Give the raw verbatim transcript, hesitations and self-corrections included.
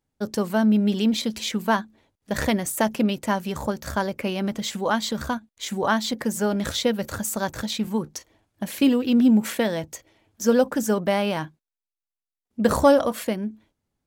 טובה ממילים של תשובה, לכן עשה כמיטב יכולתך לקיים את השבועה שלך. שבועה שכזו נחשבת חסרת חשיבות, אפילו אם היא מופרת, זו לא כזו בעיה. בכל אופן,